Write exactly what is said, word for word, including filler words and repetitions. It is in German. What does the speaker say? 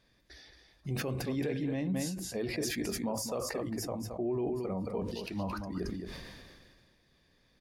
Infanterieregiments, welches für das Massaker in San Polo verantwortlich gemacht wird.